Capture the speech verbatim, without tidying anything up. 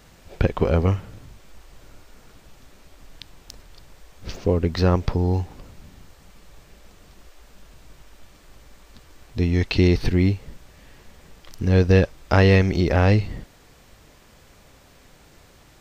pick whatever. For example, the U K three. Now the I M E I